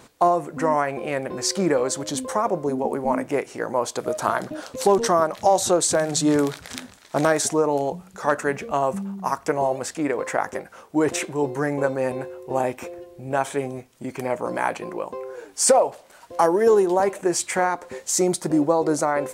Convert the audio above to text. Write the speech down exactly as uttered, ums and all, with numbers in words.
of drawing in mosquitoes, which is probably what we want to get here most of the time. Flowtron also sends you a nice little cartridge of octanol mosquito attractant, which will bring them in like nothing you can ever imagine will. So, I really like this trap. Seems to be well designed